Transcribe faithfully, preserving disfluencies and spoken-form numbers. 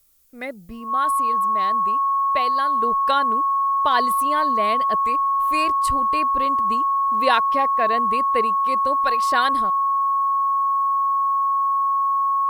ਮੈਂ ਬੀਮਾ ਸੇਲਜ਼ਮੈਨ ਦੇ ਪਹਿਲਾਂ ਲੋਕਾਂ ਨੂੰ ਪਾਲਿਸੀਆਂ ਲੈਣ ਅਤੇ ਫਿਰ ਛੋਟੇ ਪ੍ਰਿੰਟ ਦੀ ਵਿਆਖਿਆ ਕਰਨ ਦੇ ਤਰੀਕੇ ਤੋਂ ਪਰੇਸ਼ਾਨ ਹਾਂ।